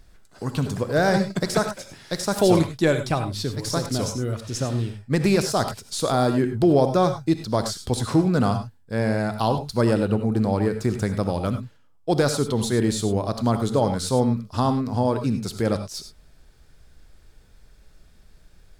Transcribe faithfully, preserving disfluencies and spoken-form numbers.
Orkar inte vara... Nej, exakt. exakt Folker så. kanske exakt mest nu efter sändning. Med det sagt så är ju båda ytterbackspositionerna eh, out vad gäller de ordinarie tilltänkta valen. Och dessutom så är det ju så att Marcus Danielsson, han har inte spelat